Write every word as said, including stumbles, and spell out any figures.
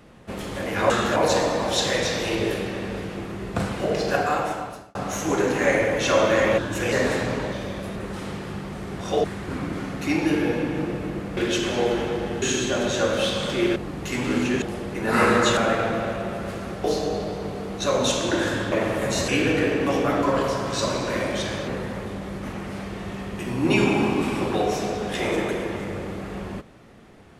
En hij houdt al zijn afscheidsreden op de avond voordat hij zou lijden verheffen. God, kinderen, gesproken, dus dat er zelfs citeren, kindertjes in de Nederlandsjaring. God zal een spoedig en stedelijke nog maar kort zal ik bij hem zijn. Een nieuw gebod geef ik